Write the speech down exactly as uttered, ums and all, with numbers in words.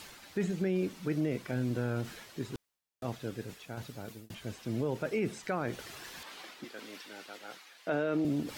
This is me with Nick, and uh, this is after a bit of chat about the interesting world that is Skype. You don't need to know about that. Um,